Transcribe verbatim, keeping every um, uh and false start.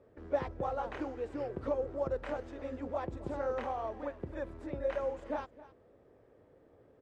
Back while I do this, cold water touch it and you watch it turn hard. With fifteen of those cops.